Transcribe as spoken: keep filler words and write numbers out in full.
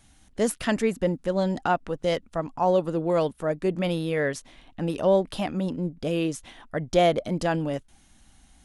This country's been filling up with it from all over the world for a good many years, and the old camp meeting days are dead and done with.